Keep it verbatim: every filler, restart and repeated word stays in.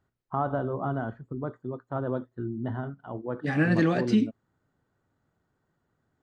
هذا لو انا اشوف الوقت الوقت هذا وقت المهن او وقت يعني انا دلوقتي